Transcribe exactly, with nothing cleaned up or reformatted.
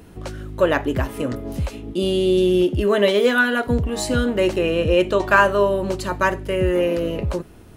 con la aplicación. Y, y bueno, ya he llegado a la conclusión de que he tocado mucha parte de...